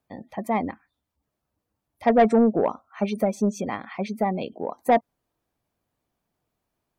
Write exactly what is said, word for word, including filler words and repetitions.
嗯，他在哪？他在中国，还是在新西兰，还是在美国？在